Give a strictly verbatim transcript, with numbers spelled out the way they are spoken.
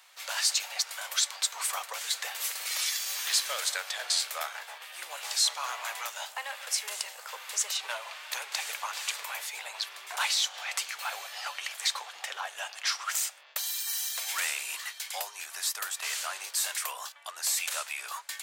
Bastion is the man responsible for our brother's death. His foes don't tend to survive. You want to spy on my brother? I know it puts you in a difficult position. No, don't take advantage of my feelings. I swear to you I will not leave this court until I learn the truth. Rain. All new this Thursday at nine, eight central on the C W.